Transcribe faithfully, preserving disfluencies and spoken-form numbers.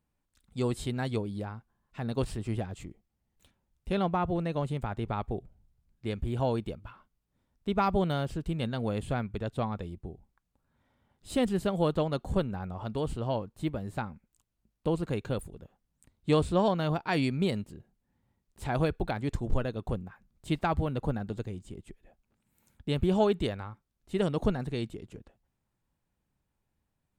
友情啊、友谊啊，还能够持续下去。天龙八部内功心法第八部，脸皮厚一点吧。第八部呢，是听点认为算比较重要的一部。现实生活中的困难哦，很多时候基本上都是可以克服的。有时候呢，会碍于面子，才会不敢去突破那个困难。其实大部分的困难都是可以解决的。脸皮厚一点啊，其实很多困难是可以解决的。